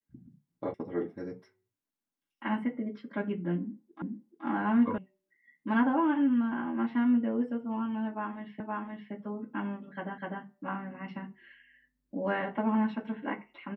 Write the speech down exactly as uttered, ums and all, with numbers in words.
الفترة اللي فاتت؟ أنا سِت بيت شاطرة جدًا، أعمل آه. ما أنا طبعًا عشان متجوزة طبعًا أنا باعمل ف باعمل فطار، باعمل غدا، باعمل عشا، وطبعًا أنا شاطرة في الأكل الحمد